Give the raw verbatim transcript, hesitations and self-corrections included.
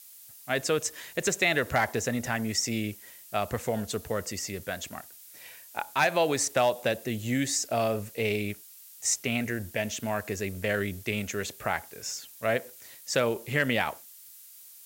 right? So it's it's a standard practice. Anytime you see uh, performance reports, you see a benchmark. I've always felt that the use of a standard benchmark is a very dangerous practice, right? So hear me out.